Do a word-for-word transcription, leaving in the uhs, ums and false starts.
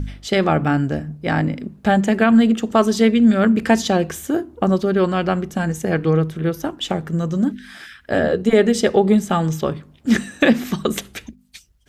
şey var bende. Yani Pentagram'la ilgili çok fazla şey bilmiyorum. Birkaç şarkısı. Anatolia onlardan bir tanesi, eğer doğru hatırlıyorsam şarkının adını. Ee, diğeri de şey O Gün Sanlısoy. En fazla